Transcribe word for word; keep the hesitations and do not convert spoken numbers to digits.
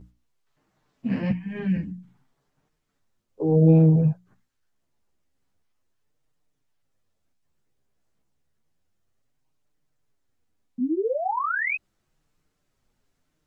음, 오,